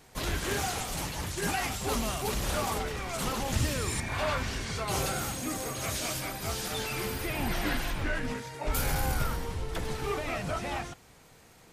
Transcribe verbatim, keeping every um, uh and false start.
Maximum! Level two! Danger! Fantastic!